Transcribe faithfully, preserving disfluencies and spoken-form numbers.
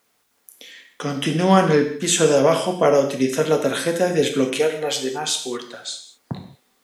Continúa en el piso de abajo para utilizar la tarjeta y desbloquear las demás puertas.